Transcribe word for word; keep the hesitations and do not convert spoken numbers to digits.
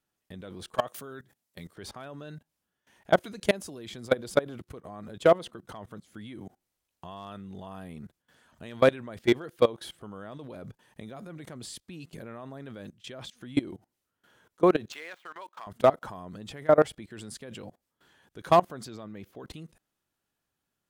and Douglas Crockford, and Chris Heilman. After the cancellations, I decided to put on a JavaScript conference for you online. I invited my favorite folks from around the web and got them to come speak at an online event just for you. Go to j s remote conf dot com and check out our speakers and schedule. The conference is on May fourteenth